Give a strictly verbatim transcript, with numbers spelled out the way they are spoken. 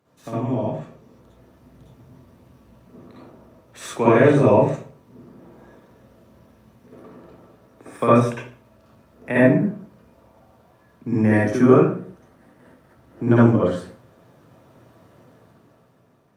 sum of squares of first n natural numbers.